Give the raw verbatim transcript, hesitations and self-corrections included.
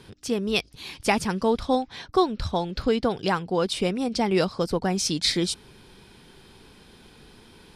见面，加强沟通，共同推动两国全面战略合作关系持续